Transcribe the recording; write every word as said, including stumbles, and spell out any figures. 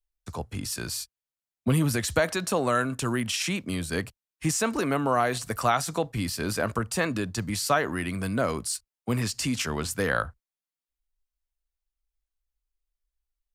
musical pieces. When he was expected to learn to read sheet music, he simply memorized the classical pieces and pretended to be sight-reading the notes when his teacher was there.